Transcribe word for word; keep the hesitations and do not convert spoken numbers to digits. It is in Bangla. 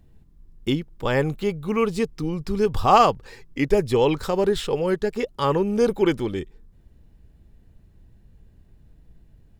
এই প্যানকেকগুলোর যে তুলতুলে ভাব, এটা জলখাবারের সময়টাকে আনন্দের করে তোলে।